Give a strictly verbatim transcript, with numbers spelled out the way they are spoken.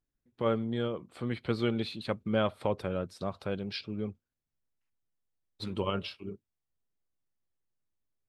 Bei mir, für mich persönlich, ich habe mehr Vorteile als Nachteile im Studium, also im dualen Studium.